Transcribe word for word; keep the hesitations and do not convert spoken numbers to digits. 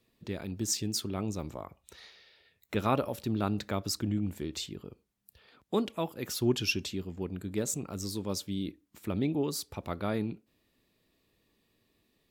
der ein bisschen zu langsam war. Gerade auf dem Land gab es genügend Wildtiere. Und auch exotische Tiere wurden gegessen, also sowas wie Flamingos, Papageien.